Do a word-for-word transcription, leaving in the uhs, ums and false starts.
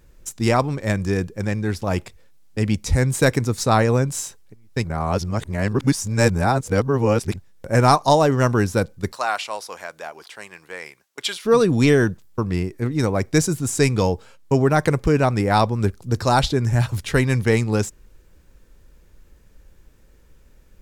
The album ended, and then there's like maybe ten seconds of silence. And you think, no, I was mucking. I never was. And I, all I remember is that The Clash also had that with Train in Vain, which is really weird for me. You know, like this is the single, but we're not going to put it on the album. The, the Clash didn't have Train in Vain list.